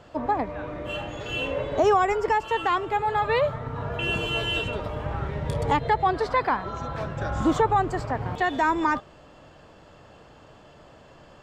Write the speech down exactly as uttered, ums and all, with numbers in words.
এই অরেঞ্জ গাছটার দাম কেমন হবে? একটা পঞ্চাশ টাকা, দুশো পঞ্চাশ টাকা। তার দাম মাত্র